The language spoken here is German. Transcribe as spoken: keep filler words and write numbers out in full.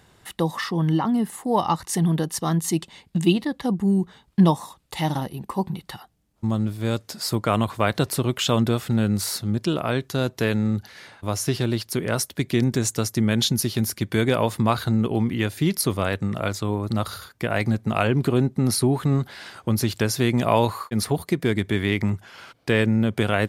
doch schon lange vor achtzehnhundertzwanzig weder Tabu noch Terra Incognita. Man wird sogar noch weiter zurückschauen dürfen ins Mittelalter, denn was sicherlich zuerst beginnt, ist, dass die Menschen sich ins Gebirge aufmachen, um ihr Vieh zu weiden, also nach geeigneten Almgründen suchen und sich deswegen auch ins Hochgebirge bewegen. Denn bereits